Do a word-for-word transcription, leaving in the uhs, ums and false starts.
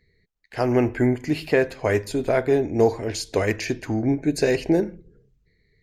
Kann man Pünktlichkeit heutzutage noch als deutsche Tugend bezeichnen?